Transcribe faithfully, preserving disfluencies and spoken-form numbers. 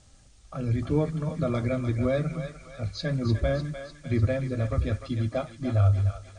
Al ritorno dalla Grande Guerra, Arsenio Lupin riprende la propria attività di ladro.